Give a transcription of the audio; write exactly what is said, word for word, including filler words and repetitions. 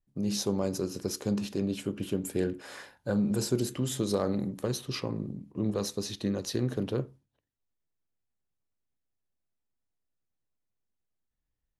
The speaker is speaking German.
nicht so meins. Also das könnte ich dir nicht wirklich empfehlen. Ähm, was würdest du so sagen? Weißt du schon irgendwas, was ich denen erzählen könnte?